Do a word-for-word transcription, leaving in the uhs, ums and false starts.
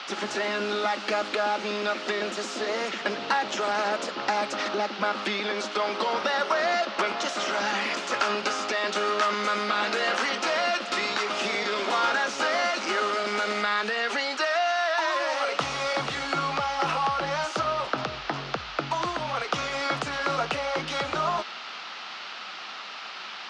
To pretend like I've got nothing to say, and I try to act like my feelings don't go that way. But just try to understand you're on my mind every day. Do you hear what I say? You're on my mind every day. I wanna give you my heart and soul. Ooh, I wanna give till I can't give no.